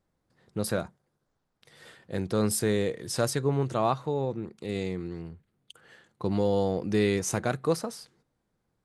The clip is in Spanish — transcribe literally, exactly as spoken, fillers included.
No se da. Entonces, se hace como un trabajo em, como de sacar cosas